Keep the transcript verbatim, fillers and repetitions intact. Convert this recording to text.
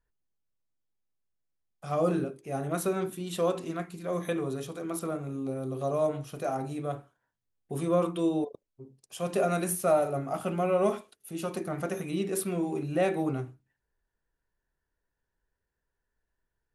هقول لك يعني مثلا في شواطئ هناك كتير قوي حلوه، زي شاطئ مثلا ال- الغرام وشاطئ عجيبه. وفي برضو شاطئ، انا لسه لما اخر مره رحت في شاطئ كان فاتح جديد اسمه اللاجونة.